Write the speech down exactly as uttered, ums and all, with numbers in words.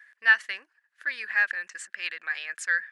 Nothing, for you have anticipated my answer.